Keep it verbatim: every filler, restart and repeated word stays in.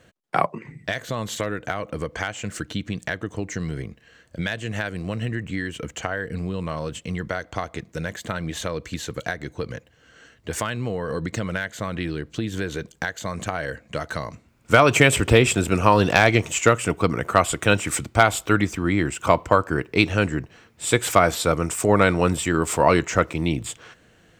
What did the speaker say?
out. Axon started out of a passion for keeping agriculture moving. Imagine having one hundred years of tire and wheel knowledge in your back pocket the next time you sell a piece of ag equipment. To find more or become an Axon dealer, please visit axon tire dot com. Valley Transportation has been hauling ag and construction equipment across the country for the past thirty-three years. Call Parker at eight hundred, six five seven, four nine one zero for all your trucking needs.